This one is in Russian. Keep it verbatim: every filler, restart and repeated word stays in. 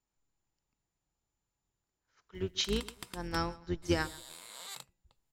включи канал дудя